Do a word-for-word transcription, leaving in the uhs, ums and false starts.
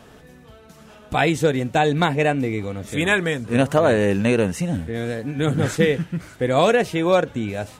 país oriental más grande que conocemos. Finalmente. ¿No estaba el negro Encina? No, no sé, pero ahora llegó Artigas.